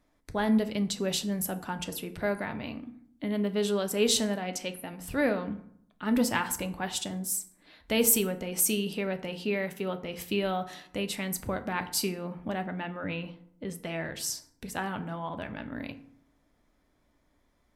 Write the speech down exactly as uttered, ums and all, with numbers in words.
blend of intuition and subconscious reprogramming. And in the visualization that I take them through, I'm just asking questions. They see what they see, hear what they hear, feel what they feel. They transport back to whatever memory is theirs, because I don't know all their memory.